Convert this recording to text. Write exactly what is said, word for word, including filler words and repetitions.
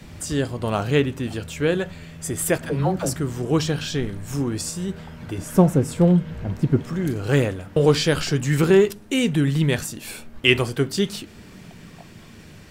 Dans la réalité virtuelle, c'est certainement parce que vous recherchez, vous aussi, des sensations un petit peu plus réelles. On recherche du vrai et de l'immersif. Et dans cette optique,